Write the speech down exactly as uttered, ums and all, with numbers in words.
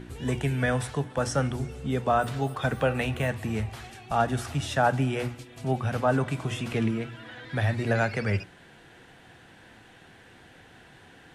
लेकिन मैं उसको पसंद हूँ ये बात वो घर पर नहीं कहती है। आज उसकी शादी है, वो घर वालों की खुशी के लिए मेहंदी लगा के बैठी।